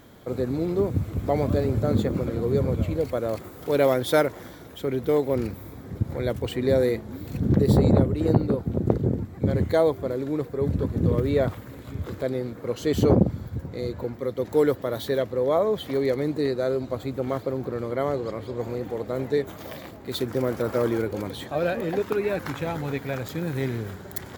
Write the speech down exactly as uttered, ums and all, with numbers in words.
del mundo. Vamos a tener instancias con el gobierno chino para poder avanzar, sobre todo con, con la posibilidad de, de seguir abriendo mercados para algunos productos que todavía están en proceso, eh, con protocolos para ser aprobados, y obviamente dar un pasito más para un cronograma que para nosotros es muy importante, que es el tema del Tratado de Libre Comercio. Ahora, el otro día escuchábamos declaraciones del